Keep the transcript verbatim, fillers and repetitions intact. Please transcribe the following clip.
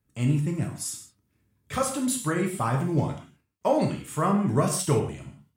anything else. Custom Spray five in one, only from Rust-Oleum.